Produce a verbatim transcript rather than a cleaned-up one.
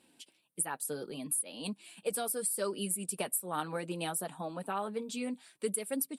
is absolutely insane. It's also so easy to get salon-worthy nails at home with Olive and June. The difference between